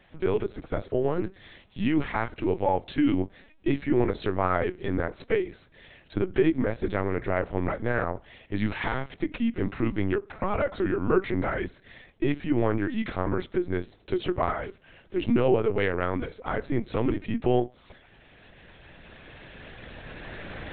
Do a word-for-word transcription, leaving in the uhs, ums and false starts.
build a successful one, you have to evolve too if you want to survive in that space. So the big message I want to drive home right now is you have to keep improving your products or your merchandise if you want your e-commerce business to survive. There's no other way around this. I've seen so many people